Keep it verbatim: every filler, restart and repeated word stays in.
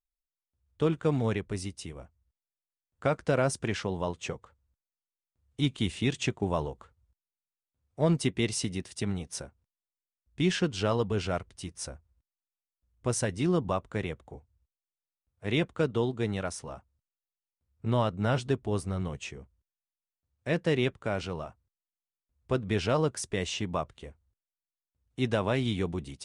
Только море позитива. Как-то раз пришел волчок и кефирчик уволок. Он теперь сидит в темнице. Пишет жалобы жар-птица. Посадила бабка репку. Репка долго не росла. Но однажды поздно ночью эта репка ожила. Подбежала к спящей бабке и давай ее будить.